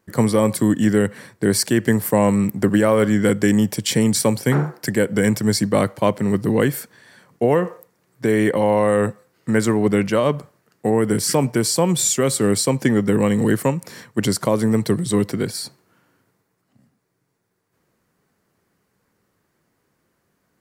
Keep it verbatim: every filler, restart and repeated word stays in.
It comes down to either they're escaping from the reality that they need to change something to get the intimacy back popping with the wife, or they are miserable with their job, or there's some there's some stressor or something that they're running away from, which is causing them to resort to this.